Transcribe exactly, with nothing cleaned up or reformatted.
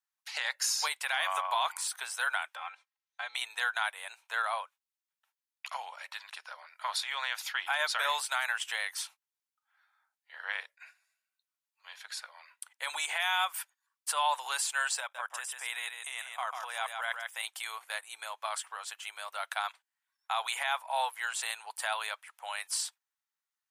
picks. Wait, did I have um, the Bucks? Because they're not done. I mean, they're not in. They're out. Oh, I didn't get that one. Oh, so you only have three. I have Sorry. Bills, Niners, Jags. You're right. Let me fix that one. And we have, to all the listeners that, that participated, participated in, in our, our playoff bracket, thank you. That email, boxbros at gmail dot com. Uh, we have all of yours in. We'll tally up your points.